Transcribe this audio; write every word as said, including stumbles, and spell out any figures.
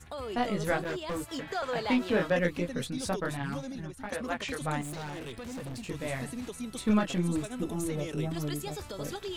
That is rather approaching. I think you had better give her some supper now, and a private lecture by and by, said Mister Bear. Too much amused will only let the young lady